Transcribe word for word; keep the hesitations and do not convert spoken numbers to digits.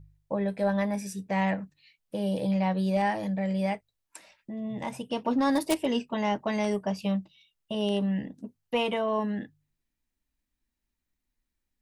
o lo que van a necesitar eh, en la vida, en realidad. Mm, Así que pues no, no estoy feliz con la, con la educación. Em, pero